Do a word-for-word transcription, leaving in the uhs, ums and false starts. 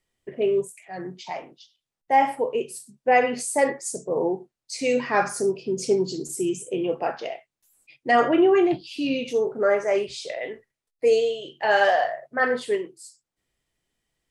things can change. Therefore, it's very sensible to have some contingencies in your budget. Now, when you're in a huge organisation, the uh, management